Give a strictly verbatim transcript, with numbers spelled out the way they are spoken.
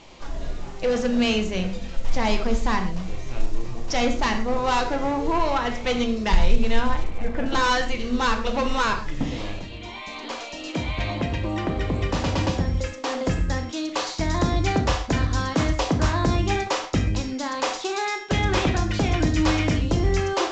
It was amazing ใจค่อยสั่นใจสั่นเพราะว่าคุณรู้ว่าจะเป็นยังไง you know คุณลาสิหมักแล้วผมหมัก